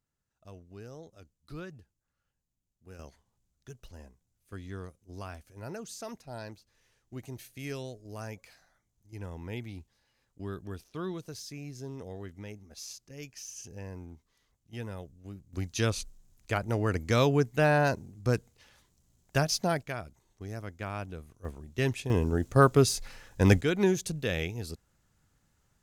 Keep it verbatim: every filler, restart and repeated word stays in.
a will, a good will, good plan for your life. And I know sometimes we can feel like, you know, maybe we're we're through with a season, or we've made mistakes, and, you know, we we just got nowhere to go with that. But that's not God. We have a God of, of redemption and repurpose. And the good news today is